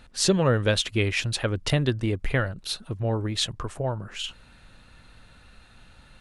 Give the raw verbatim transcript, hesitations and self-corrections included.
Similar investigations have attended the appearance of more recent performers.